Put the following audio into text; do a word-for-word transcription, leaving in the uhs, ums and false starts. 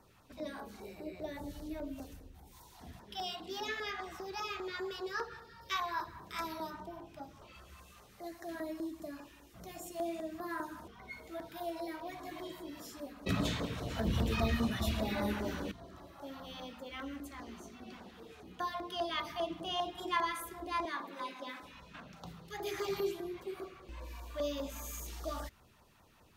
Que tiran la basura de más menos a la, a la pupa. La cabalita que se va porque el agua está muy sucia. Porque tiran mucha agua. Porque tiran mucha basura. Porque la gente tira basura a la playa. Pues déjalo limpio. Pues coge.